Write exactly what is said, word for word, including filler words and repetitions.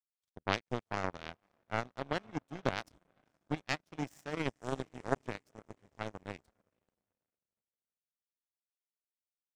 the bytecode file there. Um, and when we do that, we actually save all of the objects that the compiler made.